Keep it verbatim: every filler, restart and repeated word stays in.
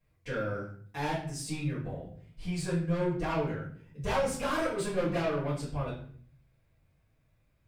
at the Senior Bowl. He's a no-doubter. Dallas Goedert was a no-doubter once upon a